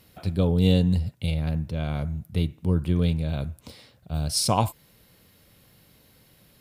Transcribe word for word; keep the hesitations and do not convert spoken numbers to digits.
to go in, and um, they were doing a, a soft